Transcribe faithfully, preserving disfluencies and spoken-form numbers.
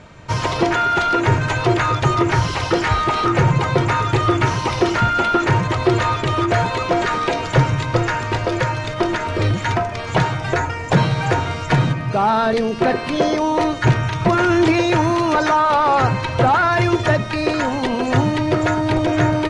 कारियूं कचियूं कुंडियूं अला कारियूं कचियूं